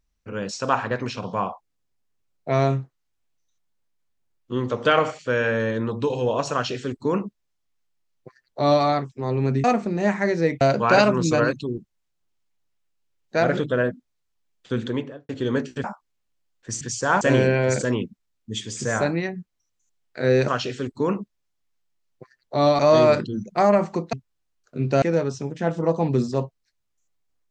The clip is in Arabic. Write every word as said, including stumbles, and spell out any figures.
السبع حاجات مش أربعة. اه. مم، طب تعرف آه، إن الضوء هو أسرع شيء في الكون؟ اه اعرف المعلومة دي، تعرف ان هي حاجة زي كده. وعارف تعرف إن ان سرعته تعرف سرعته تلات- ثلاثمائة ألف كيلومتر في الس- في الساعة، ثانية في آه الثانية، مش في في الساعة. الثانية. اه. أسرع شيء في الكون. اه, أيوه آه بتقول. اعرف، كنت انت كده بس ما كنتش عارف الرقم بالظبط.